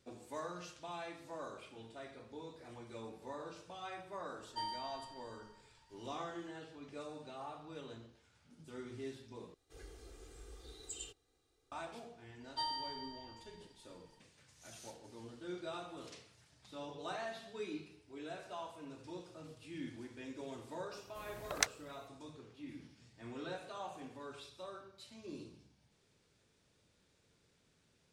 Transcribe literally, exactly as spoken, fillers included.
Verse by verse. We'll take a book and we go verse by verse in God's Word, learning as we go, God willing, through His book. Bible, and that's the way we want to teach it. So that's what we're going to do, God willing. So last week we left off in the book of Jude. We've been going verse by verse throughout the book of Jude. And we left off in verse thirteen.